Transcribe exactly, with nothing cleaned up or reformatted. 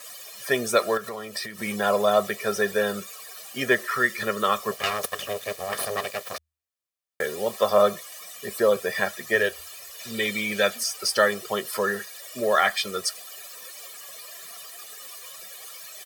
things that were going to be not allowed because they then either create kind of an awkward balance between people where someone get the they want the hug, they feel like they have to get it. Maybe that's the starting point for more action that's